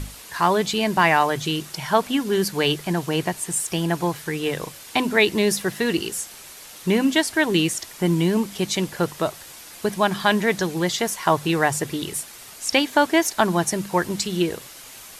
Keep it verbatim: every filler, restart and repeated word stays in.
ecology and biology to help you lose weight in a way that's sustainable for you. And great news for foodies. Noom just released the Noom Kitchen Cookbook with one hundred delicious, healthy recipes. Stay focused on what's important to you